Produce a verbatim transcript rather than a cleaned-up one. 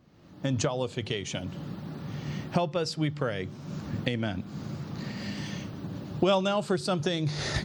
and jollification. Help us, we pray. Amen. Well, now for something